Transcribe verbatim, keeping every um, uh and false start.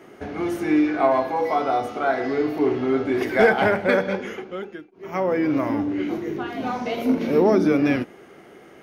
No see our forefathers try going for no day. Okay. How are you now? Fine. Hey, what's your name?